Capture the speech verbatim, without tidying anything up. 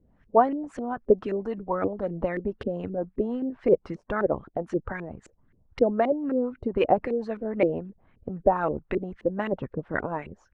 One sought the gilded world, and there became a being fit to startle and surprise, till men moved to the echoes of her name and bowed beneath the magic of her eyes.